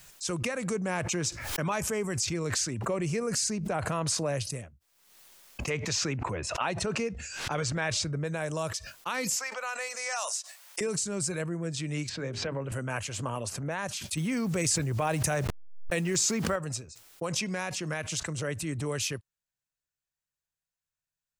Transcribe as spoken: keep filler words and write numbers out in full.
So get a good mattress, and my favorite's Helix Sleep. Go to helixsleep.com slash Dan. Take the sleep quiz. I took it. I was matched to the Midnight Lux. I ain't sleeping on anything else. Helix knows that everyone's unique, so they have several different mattress models to match to you based on your body type and your sleep preferences. Once you match, your mattress comes right to your door, shipped